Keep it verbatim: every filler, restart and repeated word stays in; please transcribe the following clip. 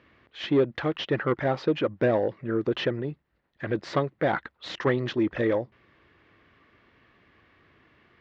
She had touched in her passage a bell near the chimney, and had sunk back, strangely pale.